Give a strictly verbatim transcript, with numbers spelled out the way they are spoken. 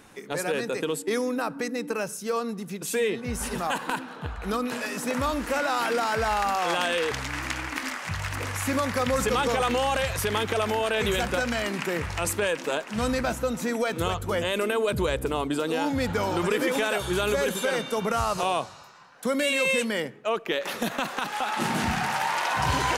Aspetta, te lo... È una penetrazione difficilissima. Sì. Non, se manca la... la, la... la eh... Se manca molto... Se manca l'amore, se manca l'amore diventa... Esattamente. Aspetta, eh. Non è abbastanza wet, no, wet, wet. Eh, non è wet, wet, no, bisogna... Umido. Lubrificare, una... bisogna lubrificare. Perfetto, bravo. Oh. Tu è meglio e... che me. Ok.